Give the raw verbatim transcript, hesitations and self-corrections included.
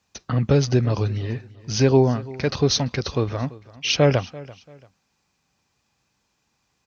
Impasse des Marronniers, zéro un, quatre cent quatre-vingts Chaleins